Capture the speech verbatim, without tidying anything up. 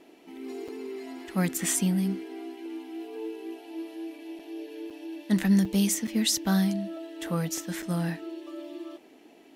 towards the ceiling. And from the base of your spine towards the floor.